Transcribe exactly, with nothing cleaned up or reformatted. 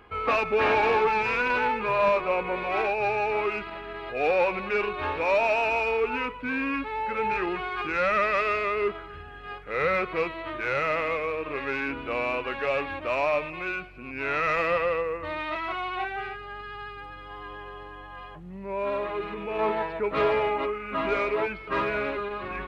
С тобой надо мной он мерцает искрами у всех. Этот первый долгожданный снег. Над Москвой первый снег